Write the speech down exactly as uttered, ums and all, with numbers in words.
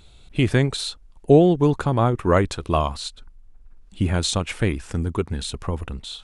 He thinks all will come out right at last. He has such faith in the goodness of Providence.